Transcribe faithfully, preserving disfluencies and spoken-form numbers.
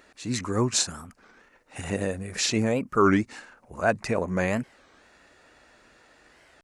She's growed some. And if she ain't purty, well, I'd tell a man.